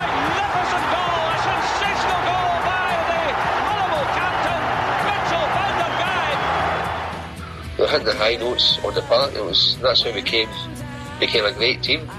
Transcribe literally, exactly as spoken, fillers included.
Magnificent goal, a sensational goal by the Motherwell captain, Mitchell van der Gaag. We had the high notes on the park. It was that's how we came became a great team.